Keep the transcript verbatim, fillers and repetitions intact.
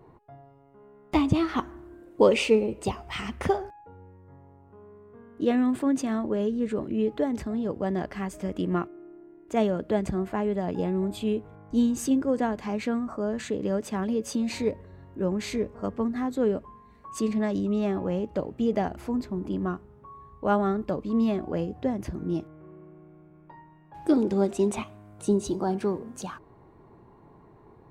大家好，我是贾帕克。岩溶风墙为一种与断层有关的喀斯特地貌，在有断层发育的岩溶区，因新构造抬升和水流强烈侵蚀、溶蚀和崩塌作用，形成了一面为陡壁的风丛地貌，往往陡壁面为断层面。更多精彩，敬请关注贾